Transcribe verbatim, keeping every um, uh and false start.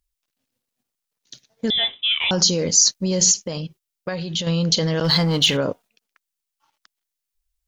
He left for Algiers via Spain, where he joined General Henry Giraud.